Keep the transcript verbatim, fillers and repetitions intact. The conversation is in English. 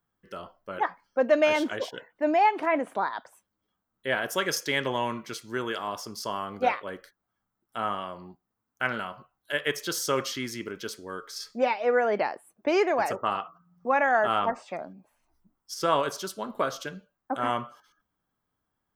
though. But yeah, but the man, I sh- I should. the man kind of slaps. Yeah, it's like a standalone, just really awesome song that yeah. like, um, I don't know. It's just so cheesy, but it just works. Yeah, it really does. But either way, it's a pop. What are our um, questions? So it's just one question. Okay. Um,